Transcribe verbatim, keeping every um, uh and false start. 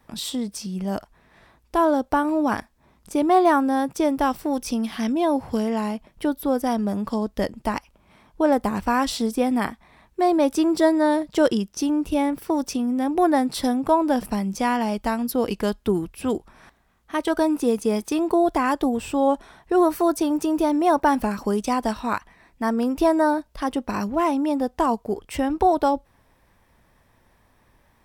市集了。到了傍晚，姐妹俩呢见到父亲还没有回来，就坐在门口等待。为了打发时间啊，妹妹金珍呢就以今天父亲能不能成功的返家来当做一个赌注。她就跟姐姐金姑打赌说，如果父亲今天没有办法回家的话，那明天呢她就把外面的稻谷全部都